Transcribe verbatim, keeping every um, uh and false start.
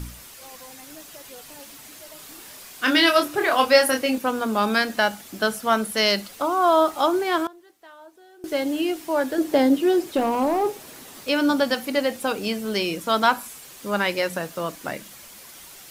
I mean, it was pretty obvious, I think, from the moment that this one said, oh, only a hundred thousand, Jenny, for this dangerous job. Even though they defeated it so easily. So that's when I guess I thought, like,